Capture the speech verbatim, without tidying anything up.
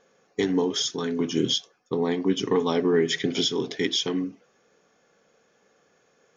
In most languages, the language or libraries can facilitate some